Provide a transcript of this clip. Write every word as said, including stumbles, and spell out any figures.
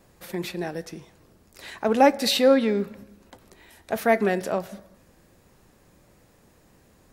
functionality. I would like to show you a fragment of